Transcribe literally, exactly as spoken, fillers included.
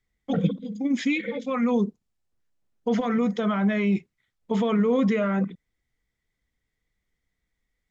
ممكن يكون في اوفرلود. اوفرلود ده معناه ايه؟ اوفرلود يعني